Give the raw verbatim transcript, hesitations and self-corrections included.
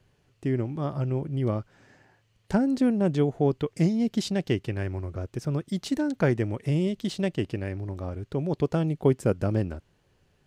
っていうの、まあ、あのには単純な情報と演繹しなきゃいけないものがあって、そのいち段階でも演繹しなきゃいけないものがあると、もう途端にこいつはダメになる。